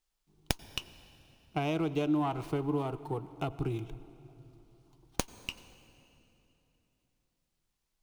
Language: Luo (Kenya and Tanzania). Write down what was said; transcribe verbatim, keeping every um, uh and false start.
Ahero Januar, Februar kod April.